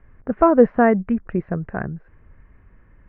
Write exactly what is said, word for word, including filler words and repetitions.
The father sighed deeply sometimes.